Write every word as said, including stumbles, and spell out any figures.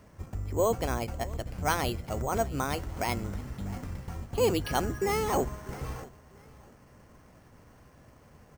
to organise a surprise for one of my friends. Here he comes now.